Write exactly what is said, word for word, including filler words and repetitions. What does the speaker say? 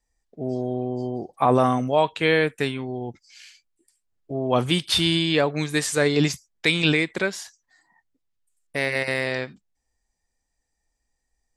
o Alan Walker, tem o, o Avicii, alguns desses aí, eles têm letras. é,